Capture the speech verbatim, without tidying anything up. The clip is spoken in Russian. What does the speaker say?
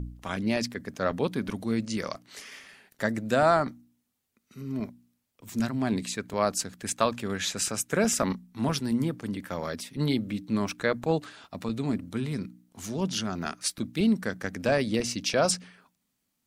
понять, как это работает, другое дело. Когда ну, в нормальных ситуациях ты сталкиваешься со стрессом, можно не паниковать, не бить ножкой о пол, а подумать, блин, вот же она, ступенька, когда я сейчас